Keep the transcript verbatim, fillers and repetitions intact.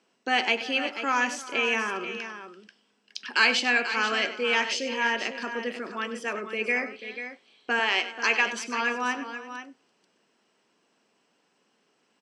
but I came across a um, eyeshadow palette. They actually had a couple different ones that were bigger, but I got the smaller one.